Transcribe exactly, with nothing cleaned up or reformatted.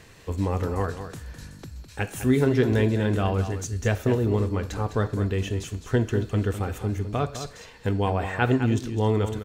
of modern art. At three hundred ninety-nine dollars, it's definitely one of my top recommendations from printers under five hundred bucks, and while I haven't used it long enough to